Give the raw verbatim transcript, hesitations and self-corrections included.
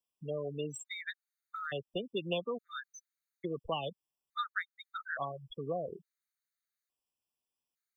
No, Miz I think it never was, he replied, on to road.